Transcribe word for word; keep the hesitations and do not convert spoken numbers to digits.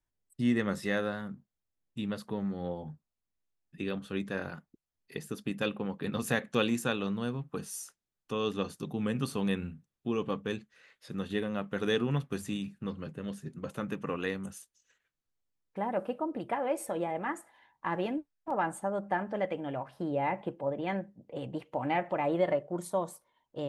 Sí, demasiada. Y más como, digamos, ahorita este hospital como que no se actualiza a lo nuevo, pues todos los documentos son en puro papel. Se nos llegan a perder unos, pues sí, nos metemos en bastante problemas. Claro, qué complicado eso. Y además, habiendo avanzado tanto la tecnología, que podrían eh, disponer por ahí de recursos